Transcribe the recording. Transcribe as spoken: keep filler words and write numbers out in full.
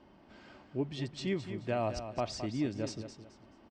O objetivo das parcerias, dessas